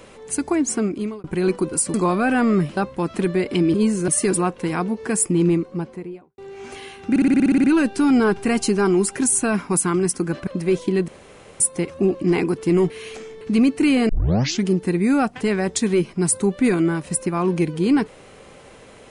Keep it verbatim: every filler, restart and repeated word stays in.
sa kojim sam imala priliku da se ugovaram da potrebe emisije Zlata jabuka snimim materijal. Bilo je to na treći dan Uskrsa, osamnaestog aprila dve hiljade jedanaeste. u Negotinu. Dimitrije je našeg intervjua te večeri nastupio na festivalu Gergina.